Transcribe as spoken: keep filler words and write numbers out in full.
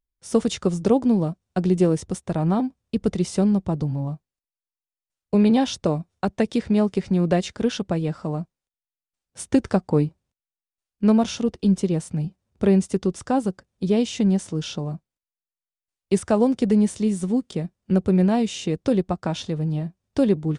Софочка вздрогнула, огляделась по сторонам и потрясенно подумала. У меня что, от таких мелких неудач крыша поехала? Стыд какой! Но маршрут интересный, про институт сказок я еще не слышала. Из колонки донеслись звуки, напоминающие то ли покашливание, то ли бульканье.